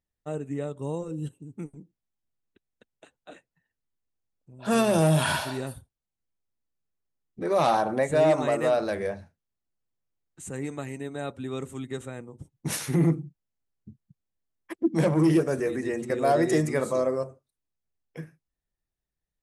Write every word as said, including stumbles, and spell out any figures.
मार दिया गोल। हाँ, शुक्रिया। देखो हारने का सही महीने मजा अलग है। सही महीने में आप लिवरपूल के फैन हो। मैं भूल गया था, जर्सी चेंज धीरे करना, अभी धीरे चेंज करता दूसरे हूँ।